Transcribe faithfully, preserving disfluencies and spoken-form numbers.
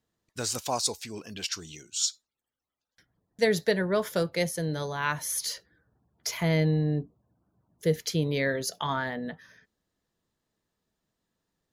does the fossil fuel industry use? There's been a real focus in the last ten, fifteen years on